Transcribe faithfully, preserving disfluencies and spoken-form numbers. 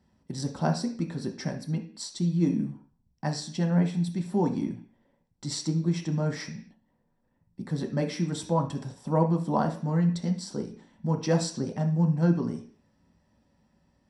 It is a classic because it transmits to you, as to generations before you, distinguished emotion, because it makes you respond to the throb of life more intensely, more justly, and more nobly.